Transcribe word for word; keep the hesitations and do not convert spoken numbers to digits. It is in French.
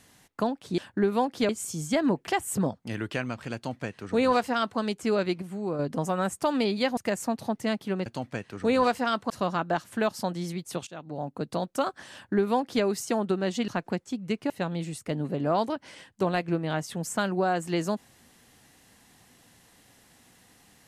Qui est le vent qui est sixième au classement. Et le calme après la tempête aujourd'hui. Oui, on va faire un point météo avec vous euh, dans un instant, mais hier, on s'est à cent trente et un kilomètres. La tempête aujourd'hui. Oui, on va faire un point à Barfleur, cent dix-huit sur Cherbourg en Cotentin. Le vent qui a aussi endommagé le aquatique des Cœurs, fermé jusqu'à nouvel ordre. Dans l'agglomération Saint-Loise, les Antilles.